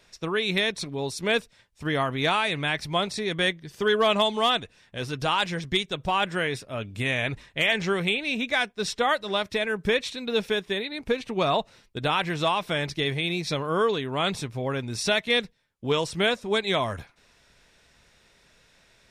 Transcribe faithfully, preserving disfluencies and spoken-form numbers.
Three hits, Will Smith, three R B I, and Max Muncy, a big three-run home run as the Dodgers beat the Padres again. Andrew Heaney, he got the start. The left-hander pitched into the fifth inning and pitched well. The Dodgers offense gave Heaney some early run support in the second. Will Smith went yard.